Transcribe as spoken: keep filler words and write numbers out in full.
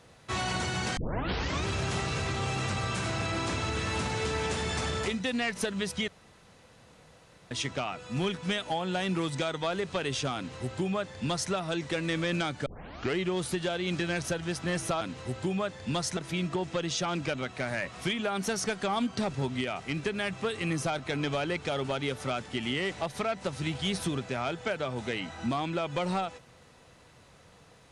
Internet service की शिकार, मुल्क में ऑनलाइन रोजगार वाले परेशान, हुकूमत मसला हल करने में नाकाम। कई रोज से जारी इंटरनेट सर्विस ने सान हुकूमत मसलफीन को परेशान कर रखा है। फ्रीलांसर्स का काम ठप हो गया। इंटरनेट पर इन्हिसार करने वाले कारोबारी अफराद के लिए अफरा तफरी की सूरत हाल पैदा हो गई। मामला बढ़ा